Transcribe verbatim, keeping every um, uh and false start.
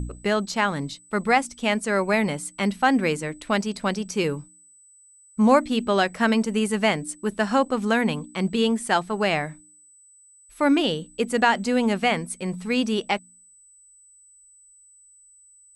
Build Challenge for Breast Cancer Awareness and Fundraiser twenty twenty-two. More people are coming to these events with the hope of learning and being self-aware. For me, it's about doing events in three D